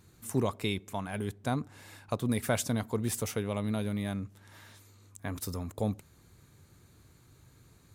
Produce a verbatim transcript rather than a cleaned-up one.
fura kép van előttem. Ha tudnék festeni, akkor biztos, hogy valami nagyon ilyen, nem tudom, kompl-